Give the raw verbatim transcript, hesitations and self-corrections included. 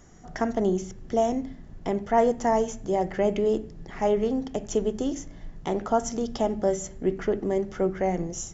companies plan and prioritise their graduate hiring activities and costly campus recruitment programmes.